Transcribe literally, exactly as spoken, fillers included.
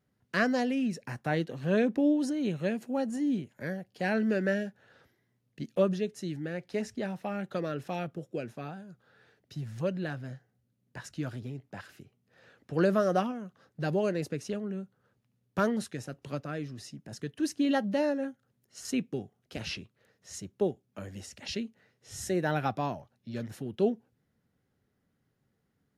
Analyse à tête reposée, refroidie, hein, calmement, puis objectivement, qu'est-ce qu'il y a à faire, comment le faire, pourquoi le faire, puis va de l'avant, parce qu'il n'y a rien de parfait. Pour le vendeur, d'avoir une inspection, là, pense que ça te protège aussi, parce que tout ce qui est là-dedans, là, c'est pas caché. C'est pas un vice caché, c'est dans le rapport. Il y a une photo,